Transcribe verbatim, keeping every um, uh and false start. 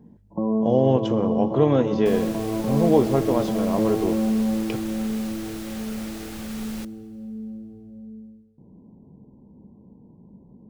어 좋아요. 어 그러면 이제 방송국에서 활동하시면 아무래도